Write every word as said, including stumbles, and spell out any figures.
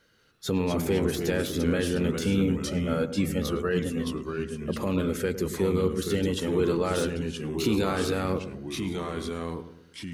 Some of my favorite stats to measure in a team, uh, defensive rating, and opponent effective field goal percentage, and with a lot of key guys out. Key guys out.